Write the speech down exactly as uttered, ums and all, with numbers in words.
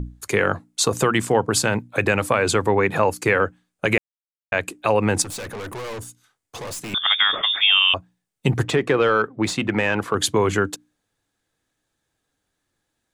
care. So thirty-four percent identify as overweight healthcare. Again, elements of secular growth plus the... In particular, we see demand for exposure to